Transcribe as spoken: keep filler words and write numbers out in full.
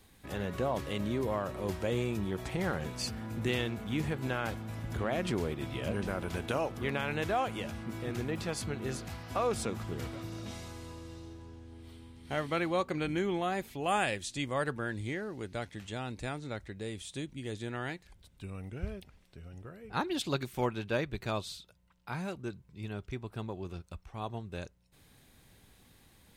an adult and you are obeying your parents, then you have not graduated yet. You're not an adult. You're not an adult yet. And the New Testament is oh so clear about that. Hi, everybody. Welcome to New Life Live. Steve Arterburn here with Doctor John Townsend, Doctor Dave Stoop. You guys doing all right? Doing good. Doing great. I'm just looking forward to today because I hope that, you know, people come up with a, a problem that